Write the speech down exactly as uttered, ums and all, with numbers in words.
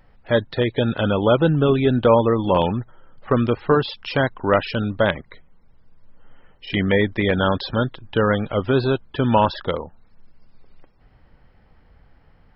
had taken an eleven million dollars loan from the First Czech Russian Bank. She made the announcement during a visit to Moscow.